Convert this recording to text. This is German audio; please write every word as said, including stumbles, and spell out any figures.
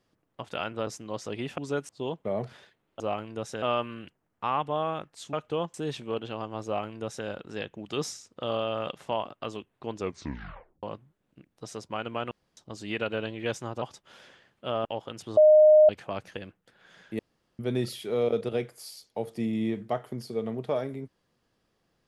auf der einen Seite ist ein Nostalgie setzt, so. Ja. Sagen, dass er, ähm, aber zu charakterlich würde ich auch einfach sagen, dass er sehr gut ist. Äh, vor, also grundsätzlich. Das ist meine Meinung. Also jeder, der den gegessen hat, auch, äh, auch insbesondere bei Quarkcreme. Ja. Wenn ich äh, direkt auf die Backkünste deiner Mutter einging,